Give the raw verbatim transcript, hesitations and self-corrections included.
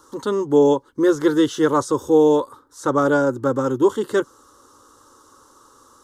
تن بۆ مێزگردێکی ڕاستەوخۆ سەبارەت بە بارودۆخی کرد